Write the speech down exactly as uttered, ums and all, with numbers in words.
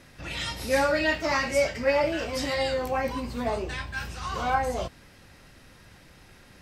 You're holding a tablet ready, and then your wife is ready. Where are they?